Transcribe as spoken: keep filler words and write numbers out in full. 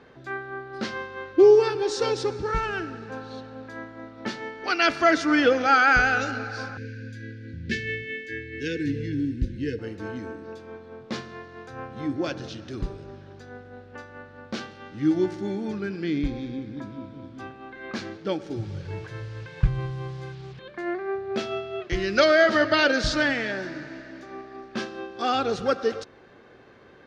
Ooh, I was so surprised when I first realized that you, yeah, baby, you, you, what did you do? You were fooling me. Don't fool me. And you know everybody's saying, oh, that's what they